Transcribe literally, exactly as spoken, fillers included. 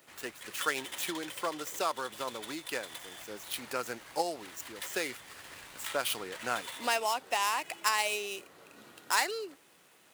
takes the train to and from the suburbs on the weekends and says she doesn't always feel safe, especially at night. My walk back, I, I'm